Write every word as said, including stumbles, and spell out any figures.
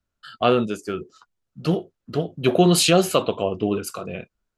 あるんですけど、ど、ど、旅行のしやすさとかはどうですかね。